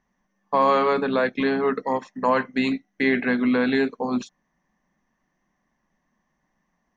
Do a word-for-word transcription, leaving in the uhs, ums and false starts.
However, the likelihood of not being paid regularly is also